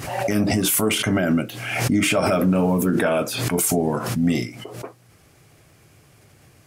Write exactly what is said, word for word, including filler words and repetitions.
in his first commandment, you shall have no other gods before me.